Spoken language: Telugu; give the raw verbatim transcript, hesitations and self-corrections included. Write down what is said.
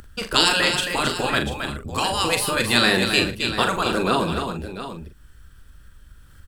కాలేజ్ ఫర్ ఉమెన్ గోవా విశ్వవిద్యాలయానికి అనుబంధంగా ఉంది.